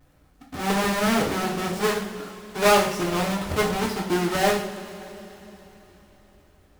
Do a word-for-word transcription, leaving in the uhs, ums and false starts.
moment où on peut dire waouh, c'est vraiment trop beau ce paysage.